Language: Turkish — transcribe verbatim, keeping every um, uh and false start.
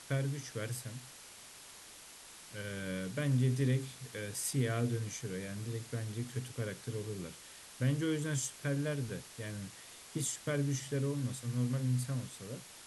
süper güç versem e, bence direkt e, siyaha dönüşür. Yani direkt bence kötü karakter olurlar. Bence o yüzden süperler de yani hiç süper güçleri olmasa normal insan olsalar